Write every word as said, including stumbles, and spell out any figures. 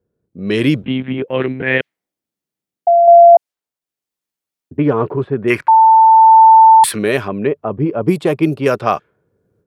मेरी बीवी और मैं आंखों से देख इसमें हमने अभी-अभी चेक इन किया था।